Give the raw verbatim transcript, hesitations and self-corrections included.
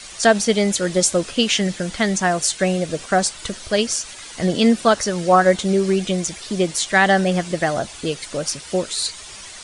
Subsidence or dislocation from tensile strain of the crust took place, and the influx of water to new regions of heated strata may have developed the explosive force.